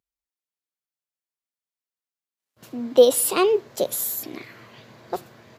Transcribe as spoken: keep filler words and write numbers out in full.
this and this now.